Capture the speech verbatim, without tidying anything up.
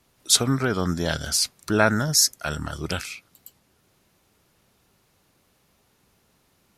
Son redondeadas, planas al madurar.